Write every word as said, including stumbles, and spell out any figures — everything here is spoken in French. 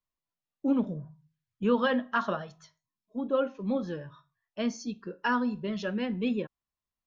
Unruh, Jochen Arbeit, Rudolf Moser, ainsi que Harry Benjamin Meyer.